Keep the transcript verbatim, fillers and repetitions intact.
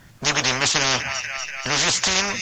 Ne bileyim mesela lojistiğin